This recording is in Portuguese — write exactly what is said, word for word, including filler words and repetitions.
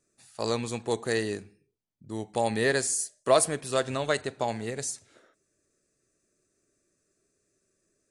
Falamos um pouco aí do Palmeiras. Próximo episódio não vai ter Palmeiras.